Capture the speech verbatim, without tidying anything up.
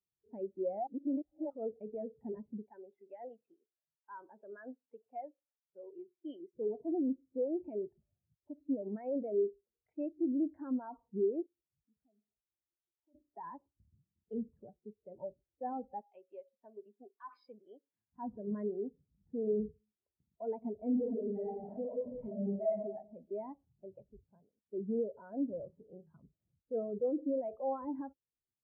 idea, those ideas can actually come into reality. Um, as a man thinketh, so is he. So whatever you think and put in your mind and creatively come up with, you can put that into a system or sell that idea to somebody who actually has the money to, or like an angel investor who can invest in that idea and get it funded. So you will earn royalty income. So don't feel like, oh, I have